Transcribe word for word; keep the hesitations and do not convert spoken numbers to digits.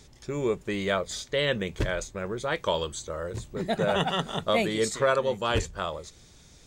two of the outstanding cast members, I call them stars, but uh, of the incredible Vice Palace.